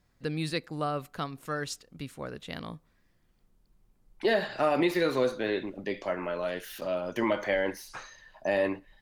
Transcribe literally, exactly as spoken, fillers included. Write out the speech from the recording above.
the music love come first before the channel? Yeah, uh, music has always been a big part of my life uh, through my parents. And